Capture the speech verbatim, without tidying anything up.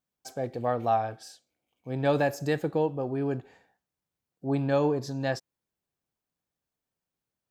aspect of our lives. We know that's difficult, but we would, we know it's necessary.